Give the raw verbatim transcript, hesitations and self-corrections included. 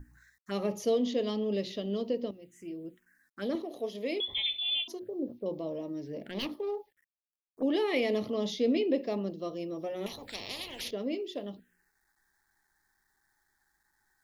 הרצון שלנו לשנות את המציאות, אנחנו חושבים לעשות במכתוב בעולם הזה. אנחנו, אולי אנחנו אשמים בכמה דברים, אבל אנחנו כאלה אשמים שאנחנו